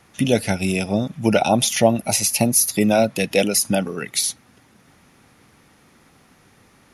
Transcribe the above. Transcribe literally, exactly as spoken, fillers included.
Spielerkarriere wurde Armstrong Assistenztrainer der Dallas Mavericks.